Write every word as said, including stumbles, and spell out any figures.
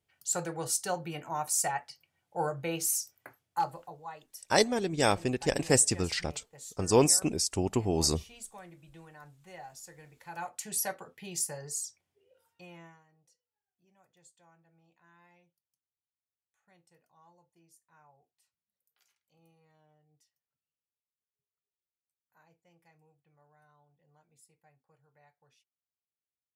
So there will still be an offset or a base of a white. Einmal im Jahr findet hier ein Festival statt. Ansonsten ist tote Hose. I think I moved them around, and let me see if I can put her back where she